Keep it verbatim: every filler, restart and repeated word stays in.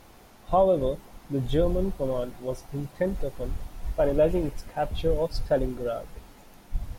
However, the German command was intent upon finalizing its capture of Stalingrad.